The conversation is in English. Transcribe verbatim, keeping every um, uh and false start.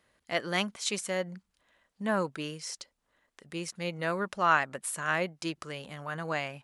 At length she said, "No, beast." The beast made no reply, but sighed deeply and went away.